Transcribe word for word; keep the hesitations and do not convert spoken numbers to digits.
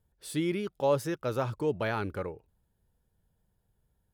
سیری قوس قزح کو بیان کرو